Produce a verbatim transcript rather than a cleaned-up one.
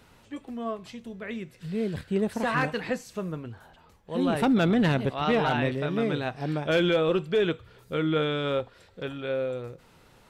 بيكم مشيتوا بعيد. ليه الاختلاف ساعات نحس فما منها والله فما منها بالطبيعه فما منها. رد بالك